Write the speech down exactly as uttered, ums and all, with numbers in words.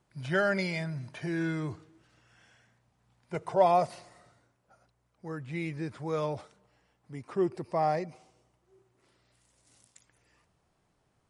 journeying to the cross where Jesus will be crucified.